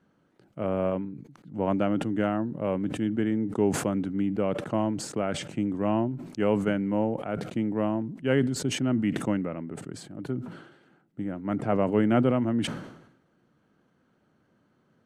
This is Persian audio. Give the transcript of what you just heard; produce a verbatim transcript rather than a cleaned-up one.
واقعا دمتون گرم. میتونید برین گوفاندمی دات کام اسلش کینگرام یا ونمو ات کینگرام یا اگه دوست داشتین هم بیت کوین برام بفرستین. میگم من توقعی ندارم، همیشه